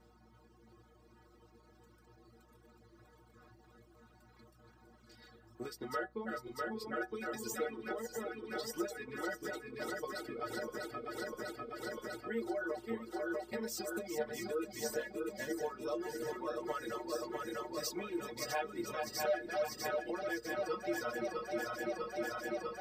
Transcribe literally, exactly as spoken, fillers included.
List numerical, list numerical, numerically is the same report, which is listed numerically as opposed to reorder here. In the system, you have the ability to set and order levels and order quantities. This means that you have these last tabs, automatically dump these items, dump these items, dump these items,